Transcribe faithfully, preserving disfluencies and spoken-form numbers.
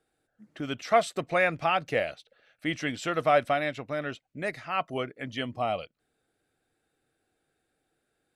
to the Trust the Plan podcast, featuring certified financial planners Nick Hopwood and Jim Pilot.